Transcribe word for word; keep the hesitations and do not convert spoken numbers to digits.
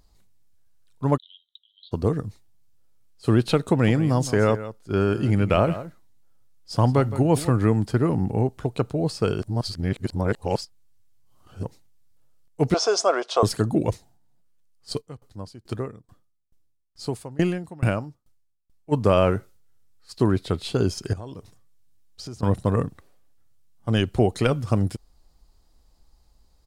Och de var på dörren. Så Richard kommer in, in han ser att, att uh, ingen är där. där. Så han börjar gå, gå från rum till rum och plocka på sig massor. Ja. Och precis när Richard ska gå så öppnas ytterdörren. Så familjen kommer hem och där står Richard Chase i hallen. Precis när de öppnar dörren. Han är ju påklädd, han är inte